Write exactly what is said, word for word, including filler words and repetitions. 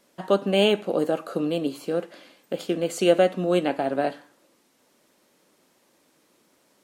bod neb oedd o'r cwmni neithiwr, felly wnes i yfed mwy nag arfer.